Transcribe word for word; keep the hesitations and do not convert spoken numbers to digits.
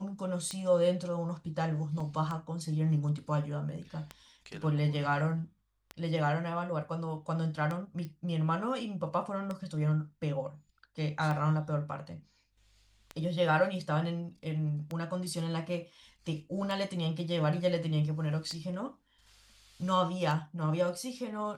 un conocido dentro de un hospital, vos no vas a conseguir ningún tipo de ayuda médica. Qué Tipo, le locura. llegaron, le llegaron a evaluar cuando, cuando entraron, mi, mi hermano y mi papá fueron los que estuvieron peor, que Sí. agarraron la peor parte. Ellos llegaron y estaban en, en una condición en la que de una le tenían que llevar y ya le tenían que poner oxígeno. No había, no había oxígeno,